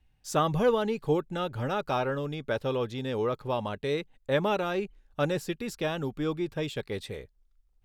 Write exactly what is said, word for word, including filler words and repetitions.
સાંભળવાની ખોટના ઘણા કારણોની પેથોલોજીને ઓળખવા માટે એમઆરઆઈ અને સીટી સ્કેન ઉપયોગી થઈ શકે છે.